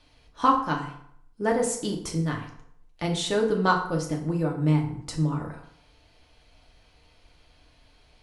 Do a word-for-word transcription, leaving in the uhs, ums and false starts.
Hawkeye, let us eat tonight and show the Maquas that we are men tomorrow.